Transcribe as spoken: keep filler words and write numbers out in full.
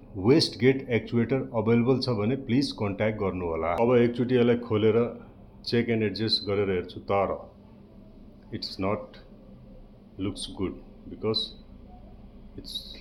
Waste gate actuator available छ भने please contact गर्नु होला। अब एकचोटि यसलाई खोलेर चेक एन्ड एडजस्ट गरेर हेर्छु, तर it's not looks good because it's